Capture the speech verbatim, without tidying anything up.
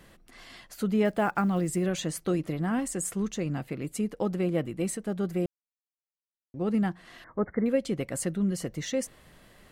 Студијата анализираше сто и тринаесет случаи на фелицид од две илјади и десета до две илјади и еднаесета година, откривајќи дека седумдесет и шест